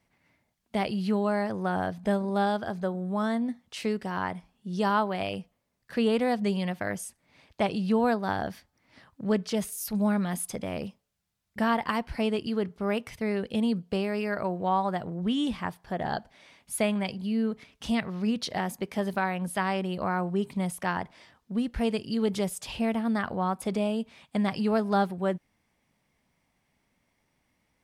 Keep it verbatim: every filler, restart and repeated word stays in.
that your love, the love of the one true God, Yahweh, creator of the universe, that your love would just swarm us today. God, I pray that you would break through any barrier or wall that we have put up, saying that you can't reach us because of our anxiety or our weakness, God. We pray that you would just tear down that wall today and that your love would